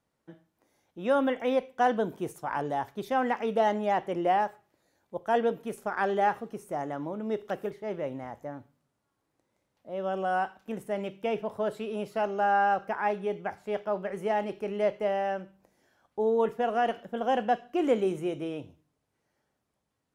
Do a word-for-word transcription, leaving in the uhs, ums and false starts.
يوم العيد قلبهم كيصفى على الآخ، كيشون لعيدانيات الآخ وقلبهم كيصفى على الآخ وكيستعلمون ويبقى كل شيء بيناتهم. اي والله كل سنة بكيف خوشي ان شاء الله وكعيد بحشيقة وبعزياني كلتهم، وفي الغرب في الغربة كل اللي يزيدين